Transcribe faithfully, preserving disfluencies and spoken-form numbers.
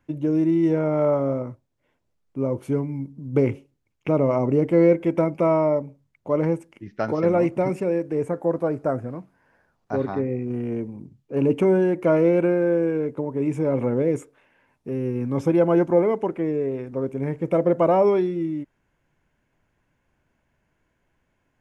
Yo diría la opción B. Claro, habría que ver qué tanta, cuál es, cuál Distancia, es la ¿no? distancia de, de esa corta distancia, ¿no? Ajá. Porque el hecho de caer, eh, como que dice, al revés, eh, no sería mayor problema porque lo que tienes es que estar preparado y